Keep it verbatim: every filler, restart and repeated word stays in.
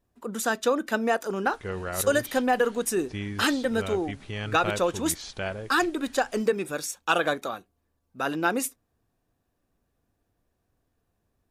ቅዱሳቸውን ከሚያጠኑና ጸሎት ከሚያደርጉት one hundred ጋብቻዎች ውስጥ አንድ ብቻ እንደሚፈርስ አረጋግጠዋል ባልና ሚስት